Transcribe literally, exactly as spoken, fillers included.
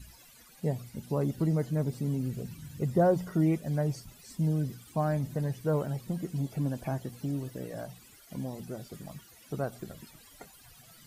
Yeah, that's why you pretty much never see me use it. It does create a nice, smooth, fine finish though, and I think it may come in a pack of two with a, uh, a more aggressive one. So that's good.